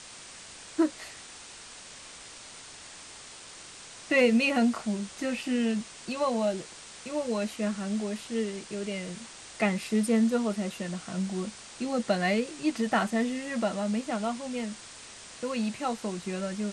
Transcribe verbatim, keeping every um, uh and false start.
对，命很苦，就是因为我因为我选韩国是有点赶时间，最后才选的韩国。因为本来一直打算是日本嘛，没想到后面给我一票否决了，就